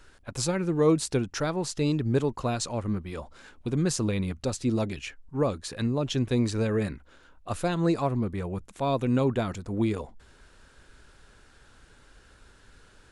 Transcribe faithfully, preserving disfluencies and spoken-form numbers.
At the side of the road stood a travel-stained middle-class automobile, with a miscellany of dusty luggage, rugs, and luncheon things therein. A family automobile with the father no doubt at the wheel.